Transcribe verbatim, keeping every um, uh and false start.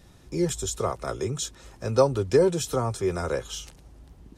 Eerst de straat naar links en dan de derde straat weer naar rechts.